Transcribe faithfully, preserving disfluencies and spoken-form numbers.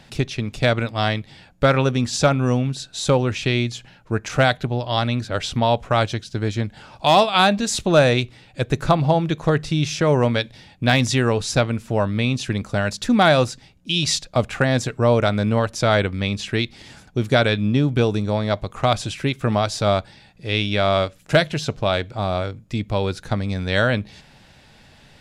kitchen cabinet line. Better Living sunrooms, solar shades, retractable awnings, our small projects division, all on display at the Come Home to Cortez showroom at nine zero seven four Main Street in Clarence, two miles east of Transit Road on the north side of Main Street. We've got a new building going up across the street from us. Uh, a uh, Tractor Supply uh, depot is coming in there, and